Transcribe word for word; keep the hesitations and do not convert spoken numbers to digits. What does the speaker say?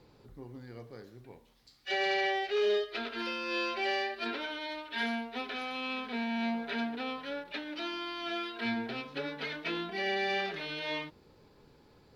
può venire a paese, può.